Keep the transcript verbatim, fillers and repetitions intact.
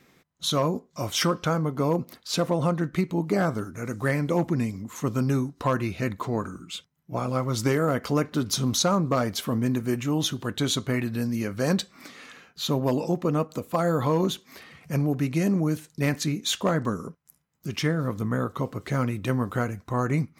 So, a short time ago, several hundred people gathered at a grand opening for the new party headquarters. While I was there, I collected some sound bites from individuals who participated in the event. So we'll open up the fire hose, and we'll begin with Nancy Schreiber, the chair of the Maricopa County Democratic Party,